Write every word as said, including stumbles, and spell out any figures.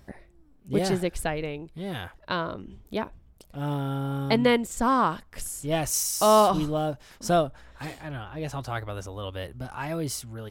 which yeah. is exciting. Yeah. Um, yeah. Um, and then socks. Yes. Oh, we love. So I, I don't know. I guess I'll talk about this a little bit, but I always really